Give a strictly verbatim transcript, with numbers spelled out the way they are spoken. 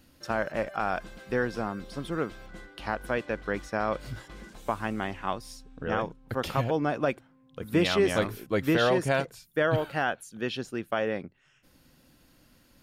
Sorry, uh, there's um some sort of cat fight that breaks out behind my house really? now for a, a couple nights, like like vicious, meow, meow. like like vicious feral cats, feral cats viciously fighting.